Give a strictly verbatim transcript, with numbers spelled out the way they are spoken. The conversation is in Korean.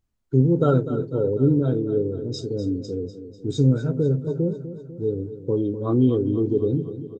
그보다 그 더 어린 나이에 사실은 이제 우승을 하고 하고 예, 거의 왕위에 오르게 된